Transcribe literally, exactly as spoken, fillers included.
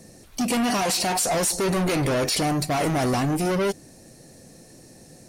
Die Generalstabsausbildung in Deutschland war immer langwierig